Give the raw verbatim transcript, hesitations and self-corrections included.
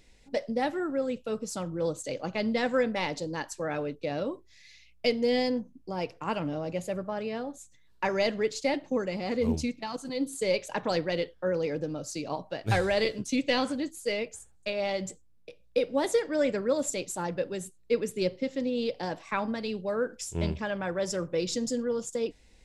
but never really focused on real estate. Like I never imagined that's where I would go. And then like, I don't know, I guess everybody else, I read Rich Dad Poor Dad in oh. two thousand six. I probably read it earlier than most of y'all, but I read it in two thousand six, and it wasn't really the real estate side, but was it was the epiphany of how money works mm. and kind of my reservations in real estate.